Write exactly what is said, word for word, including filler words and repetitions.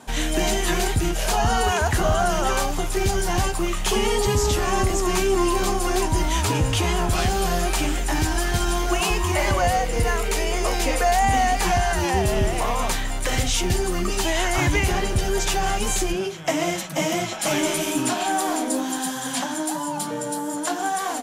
Let it before we call it off. I feel like we can't just try, cause baby you're worth it. We can't work it out. We can't work it out, baby. Okay. That's you and me. All we gotta do is try and see. Eh, eh, eh.